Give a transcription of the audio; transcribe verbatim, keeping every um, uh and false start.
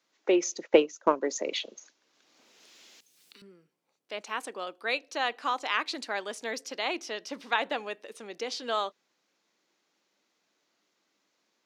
face-to-face conversations. Fantastic. Well, great uh, call to action to our listeners today to, to provide them with some additional